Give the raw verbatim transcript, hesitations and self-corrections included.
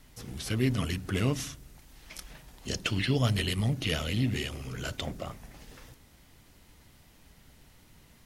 Vous savez, dans les playoffs, il y a toujours un élément qui arrive et on ne l'attend pas.